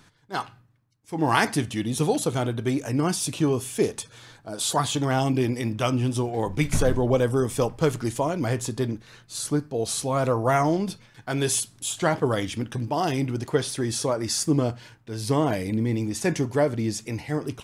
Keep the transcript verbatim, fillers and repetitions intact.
Now, for more active duties, I've also found it to be a nice secure fit. Uh, slashing around in, in dungeons or, or Beat Saber or whatever, it felt perfectly fine. My headset didn't slip or slide around. And this strap arrangement, combined with the Quest three's slightly slimmer design, meaning the center of gravity is inherently